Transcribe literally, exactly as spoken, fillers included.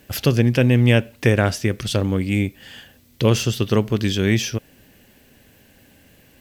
Αυτό δεν ήταν μια τεράστια προσαρμογή τόσο στον τρόπο της ζωής σου,